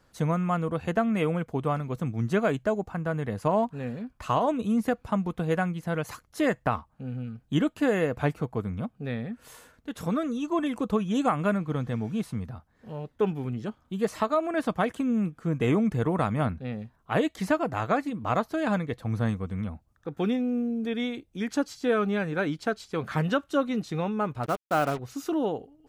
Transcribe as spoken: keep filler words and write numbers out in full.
증언만으로 해당 내용을 보도하는 것은 문제가 있다고 판단을 해서 네. 다음 인쇄판부터 해당 기사를 삭제했다. 음흠. 이렇게 밝혔거든요. 네. 근데 저는 이걸 읽고 더 이해가 안 가는 그런 대목이 있습니다. 어떤 부분이죠? 이게 사과문에서 밝힌 그 내용대로라면 네. 아예 기사가 나가지 말았어야 하는 게 정상이거든요. 그러니까 본인들이 일 차 취재원이 아니라 이 차 취재원, 간접적인 증언만 받았다라고 스스로